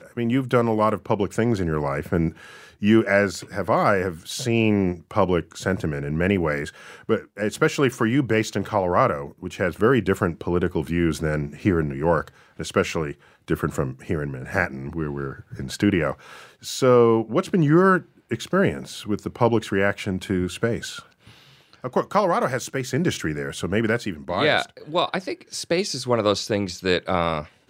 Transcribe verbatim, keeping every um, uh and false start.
I mean, you've done a lot of public things in your life, and you, as have I, have seen public sentiment in many ways, but especially for you based in Colorado, which has very different political views than here in New York, especially different from here in Manhattan, where we're in studio. So what's been your experience with the public's reaction to space? Of course, Colorado has space industry there, so maybe that's even biased. Yeah, well, I think space is one of those things that uh,